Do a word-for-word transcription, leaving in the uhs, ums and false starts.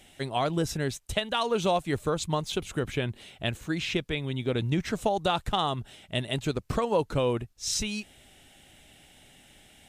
Our listeners ten dollars off your first month subscription and free shipping when you go to Nutrafol dot com and enter the promo code C.